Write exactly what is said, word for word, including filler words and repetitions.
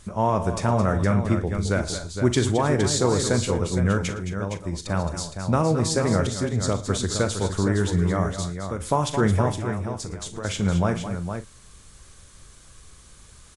awe of the talent our young people possess, which is why it is so essential that we nurture and develop these talents, not only setting our students up for successful careers in the arts, but fostering healthy of expression and life.